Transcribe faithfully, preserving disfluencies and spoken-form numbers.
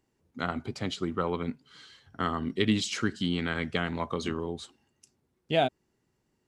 um, potentially relevant. Um, it is tricky in a game like Aussie Rules. Yeah.